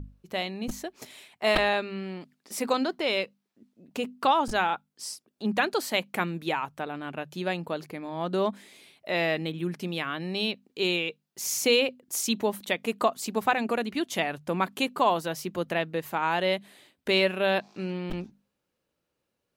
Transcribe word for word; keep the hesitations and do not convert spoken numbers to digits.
di tennis. Ehm, secondo te che cosa, intanto se è cambiata la narrativa in qualche modo eh, negli ultimi anni, e se si può, cioè che co- si può fare ancora di più, certo, ma che cosa si potrebbe fare per mh,